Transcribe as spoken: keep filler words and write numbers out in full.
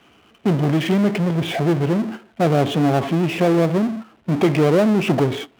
Ibulisen akken ad isseḥbibren ad ɛassen ɣef yikayaden n taggara n useggas.